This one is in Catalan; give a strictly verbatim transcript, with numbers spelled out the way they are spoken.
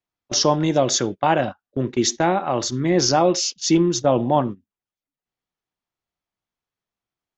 El somni del seu pare: conquistar els més alts cims del món.